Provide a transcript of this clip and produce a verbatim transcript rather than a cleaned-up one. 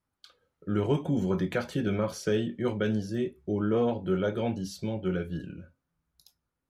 Le recouvre des quartiers de Marseille urbanisés au lors de l'agrandissement de la ville.